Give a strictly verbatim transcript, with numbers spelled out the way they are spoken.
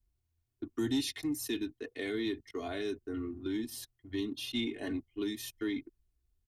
The British considered the area drier than Luce, Givenchy and Plough Street.